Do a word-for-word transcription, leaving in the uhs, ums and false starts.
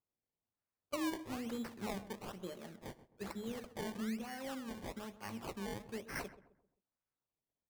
Independent Medical Surveillance, review of Hungarian National Bank of Military